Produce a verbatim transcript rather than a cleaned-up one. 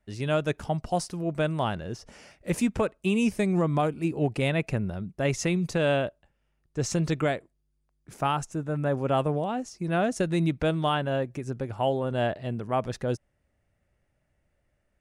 You know, the compostable bin liners, if you put anything remotely organic in them, they seem to disintegrate faster than they would otherwise, you know? So then your bin liner gets a big hole in it and the rubbish goes